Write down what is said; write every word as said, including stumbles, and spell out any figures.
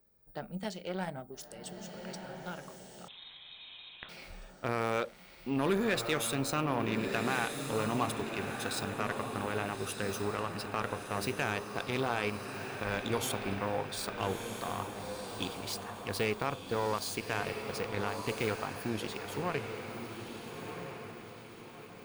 Että mitä se eläinavusteisuus oikeastaan tarkoittaa? Öö, no lyhyesti jos sen sanoo, niin mitä mä olen omassa tutkimuksessani tarkoittanut eläinavusteisuudella, niin se tarkoittaa sitä, että eläin ö, jossakin roolissa auttaa ihmistä. Ja se ei tarvitse olla sitä, että se eläin tekee jotain fyysisiä suoritteita,